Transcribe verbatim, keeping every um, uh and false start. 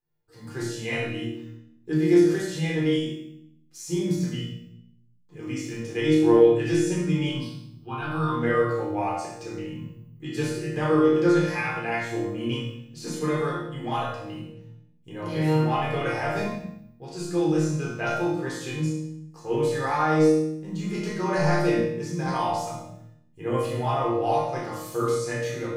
Christianity is because Christianity seems to be, at least in today's world, it just simply means whatever America wants it to mean. It just, it never, it doesn't have an actual meaning. It's just whatever you want it to mean. You know, yeah. If you want to go to heaven, well, just go listen to Bethel Christians, close your eyes, and you get to go to heaven. Isn't that awesome? You know, if you want to walk like a first century